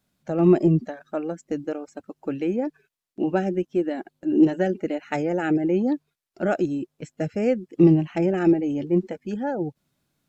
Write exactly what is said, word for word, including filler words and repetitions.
طالما انت خلصت الدراسة في الكلية وبعد كده نزلت للحياة العملية، رأيي استفاد من الحياة العملية اللي انت فيها